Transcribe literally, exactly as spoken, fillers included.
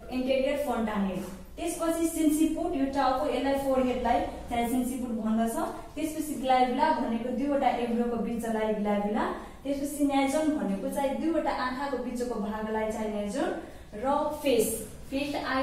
Interior fontanelle. त्यसपछि सिन्सिपुट, यो टाउको, यसलाई फोरहेडलाई चाहिँ सिन्सिपुट भन्दछ। त्यसपछि ग्लाइबुला भनेको दुईवटा एब्रोको बीचलाई ग्लाइबुला। त्यसपछि नेजन भनेको चाहिँ दुईवटा आँखाको बीचको भागलाई चाहिँ नेजन र फेस फेस